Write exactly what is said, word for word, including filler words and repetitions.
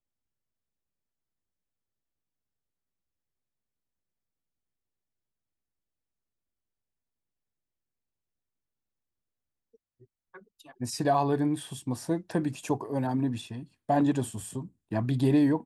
Yani silahların susması tabii ki çok önemli bir şey. Bence de sussun. Ya bir gereği yok.